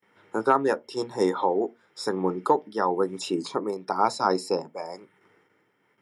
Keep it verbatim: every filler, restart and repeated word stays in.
今日天氣好，城門谷游泳池出面打晒蛇餅